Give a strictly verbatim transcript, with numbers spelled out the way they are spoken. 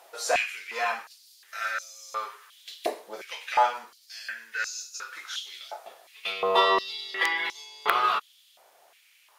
the same through the amp uh, with a popcorn and uh, the pig squealer.